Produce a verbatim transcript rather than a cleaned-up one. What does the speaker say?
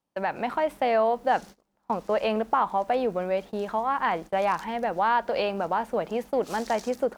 แบบไม่ค่อยเซลฟ์แบบของตัวเองหรือเปล่าเขาไปอยู่บนเวทีเขาก็อาจจะอยากให้แบบว่าตัวเองแบบว่าสวยที่สุดมั่นใจที่สุด